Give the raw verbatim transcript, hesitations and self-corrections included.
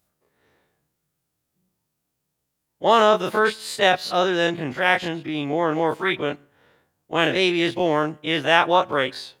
One of the first steps, other than contractions being more and more frequent when a baby is born, is that what breaks.